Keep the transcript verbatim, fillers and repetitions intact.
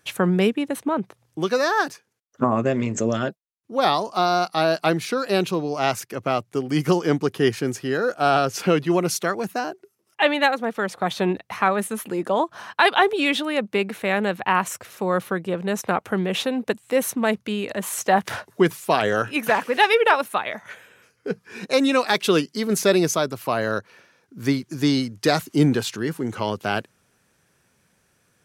for maybe this month. Look at that. Oh, that means a lot. Well, uh, I, I'm sure Angela will ask about the legal implications here. Uh, so do you want to start with that? I mean, that was my first question. How is this legal? I'm, I'm usually a big fan of ask for forgiveness, not permission, but this might be a step. With fire. Exactly. Not, maybe not with fire. And, you know, actually, even setting aside the fire, the the death industry, if we can call it that,